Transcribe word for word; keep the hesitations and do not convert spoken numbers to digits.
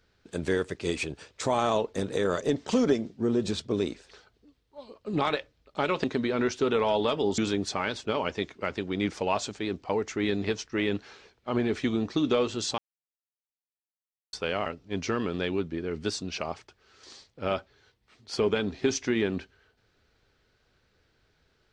and verification, trial and error, including religious belief? Not, I don't think can be understood at all levels using science. No, I think I think we need philosophy and poetry and history, and I mean, if you include those as science, they are. In German, they would be. They're Wissenschaft. Uh, so then history and